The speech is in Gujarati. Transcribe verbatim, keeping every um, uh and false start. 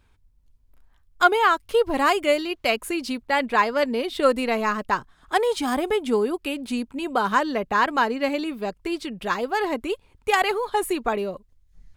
અમે આખી ભરાઈ ગયેલી ટેક્સી જીપના ડ્રાઈવરને શોધી રહ્યા હતા અને જ્યારે મેં જોયું કે જીપની બહાર લટાર મારી રહેલી વ્યક્તિ જ ડ્રાઈવર હતી, ત્યારે હું હસી પડ્યો.